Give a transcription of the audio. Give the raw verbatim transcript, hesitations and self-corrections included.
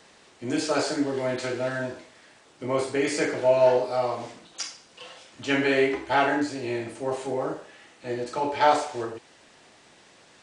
In this lesson we're going to learn the most basic of all um, djembe patterns in four four, and it's called Passport.